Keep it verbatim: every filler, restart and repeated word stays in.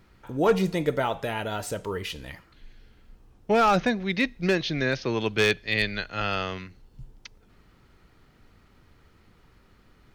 What did you think about that uh, separation there? Well, I think we did mention this a little bit in um,